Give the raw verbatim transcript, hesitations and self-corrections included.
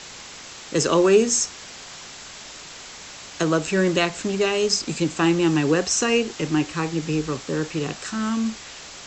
As always, I love hearing back from you guys. You can find me on my website at my cognitive behavioral therapy dot com.